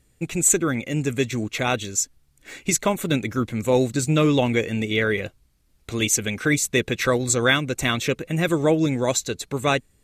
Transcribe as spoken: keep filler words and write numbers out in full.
and considering individual charges. He's confident the group involved is no longer in the area. Police have increased their patrols around the township and have a rolling roster to provide